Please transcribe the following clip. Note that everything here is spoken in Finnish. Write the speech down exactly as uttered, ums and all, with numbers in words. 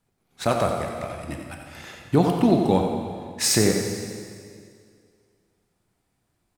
Sata kertaa enemmän. Johtuuko se